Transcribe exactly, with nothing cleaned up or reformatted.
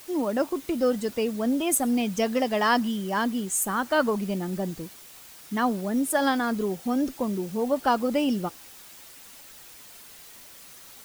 ಈ ಒಡಹುಟ್ಟಿದೋರ್ ಜೊತೆ ಒಂದೇ ಸಮ್ನೆ ಜಗಳಗಳಾಗಿ ಆಗಿ ಸಾಕಾಗೋಗಿದೆ ನಂಗಂತೂ. ನಾವ್ ಒಂದ್ಸಲನಾದ್ರೂ ಹೊಂದ್ಕೊಂಡು ಹೋಗೋಕ್ಕಾಗೋದೇ ಇಲ್ವಾ?